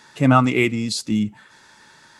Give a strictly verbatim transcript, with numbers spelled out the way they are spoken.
came out in the eighties. The